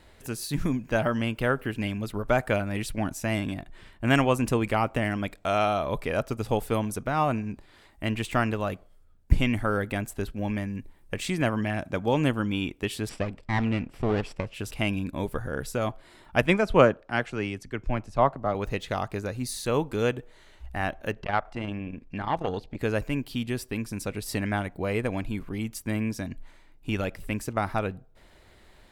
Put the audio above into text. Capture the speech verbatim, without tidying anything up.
It's assumed that our main character's name was Rebecca, and they just weren't saying it. And then it wasn't until we got there, and I'm like, uh, okay, that's what this whole film is about, and and just trying to like pin her against this woman that she's never met, that we'll never meet. That's just like dominant force that's just hanging over her. So I think that's what actually it's a good point to talk about with Hitchcock, is that he's so good at adapting novels, because I think he just thinks in such a cinematic way that when he reads things and he like thinks about how to